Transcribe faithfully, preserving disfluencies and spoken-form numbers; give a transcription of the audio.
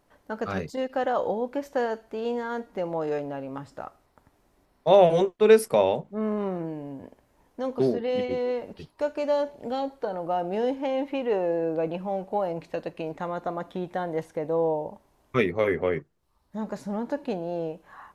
なんか途はい。中からオーケストラっていいなって思うようになりました。ああ、本当ですか？うん。なんかそどういう。れきっかけだがあったのがミュンヘンフィルが日本公演来た時にたまたま聞いたんですけど、はいはいはい。なんかその時に